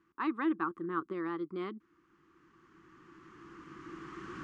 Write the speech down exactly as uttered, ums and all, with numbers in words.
I've read about them out there, added Ned.